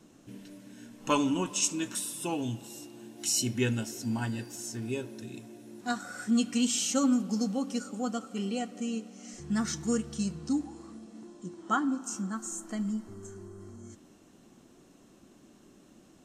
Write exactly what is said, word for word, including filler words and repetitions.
Полночных солнц к себе нас манят светы. Ах, не крещен в глубоких водах леты наш горький дух, и память нас томит.